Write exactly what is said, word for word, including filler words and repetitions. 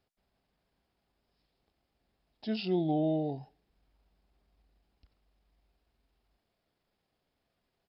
тяжело